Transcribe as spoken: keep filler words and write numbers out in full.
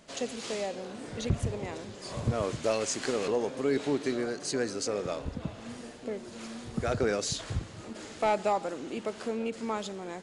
četiristo jedan, Žikica Damjanović. Evo, dala si krv. Ovo prvi put ili si već do sada dala? Prvi put. Kakav je osjećaj? Pa dobar, ipak mi pomažemo neko.